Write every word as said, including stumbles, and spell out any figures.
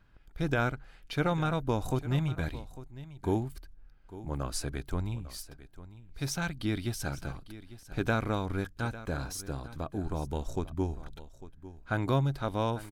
پدر چرا مرا با خود نمیبری؟ گفت مناسب تو نیست. پسر گریه سر داد. پدر را رقت دست داد و او را با خود برد. هنگام طواف